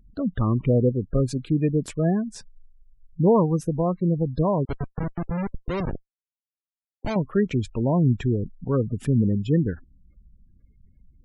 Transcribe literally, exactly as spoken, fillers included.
No tomcat ever persecuted its rats, nor was the barking of a dog. All creatures belonging to it were of the feminine gender.